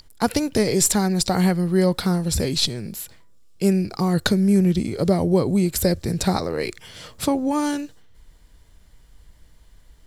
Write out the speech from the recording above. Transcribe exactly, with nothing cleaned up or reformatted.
I think that it's time to start having real conversations in our community about what we accept and tolerate. For one,